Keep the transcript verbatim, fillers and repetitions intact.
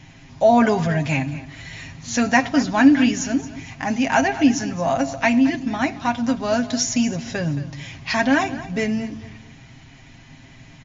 all over again. So that was one reason. And the other reason was I needed my part of the world to see the film. Had I been